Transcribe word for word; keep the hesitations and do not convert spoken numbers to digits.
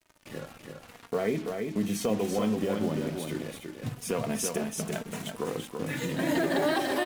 Yeah, yeah. Right, right. We just saw the one dead one yesterday. yesterday. So, and I stepped, stepped, and it's gross, gross.